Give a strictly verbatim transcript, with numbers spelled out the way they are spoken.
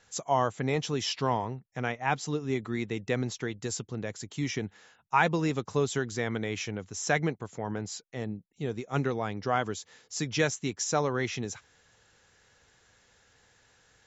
are financially strong, and I absolutely agree they demonstrate disciplined execution. I believe a closer examination of the segment performance and, you know, the underlying drivers suggests the acceleration is